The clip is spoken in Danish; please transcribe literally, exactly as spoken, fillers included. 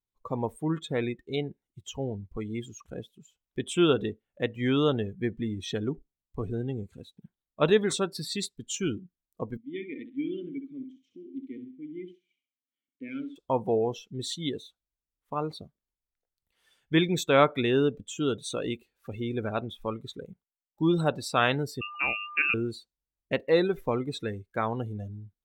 kommer fuldtalligt ind i troen på Jesus Kristus, betyder det, at jøderne vil blive jaloux på hedningekristne. Og det vil så til sidst betyde og bevirke, at jøderne vil komme til tro igen på Jesus, deres og vores Messias frelser. Hvilken større glæde betyder det så ikke for hele verdens folkeslag? Gud har designet sin navn, at alle folkeslag gavner hinanden.